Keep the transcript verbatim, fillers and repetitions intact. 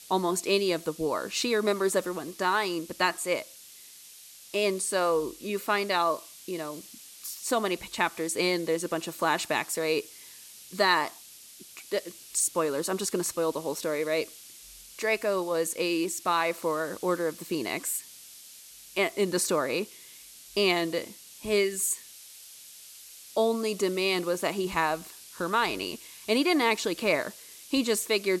almost any of the war. She remembers everyone dying, but that's it. And so you find out, you know, so many chapters in, there's a bunch of flashbacks, right? That, spoilers, I'm just going to spoil the whole story, right? Draco was a spy for Order of the Phoenix in the story. And his only demand was that he have Hermione. And he didn't actually care. He just figured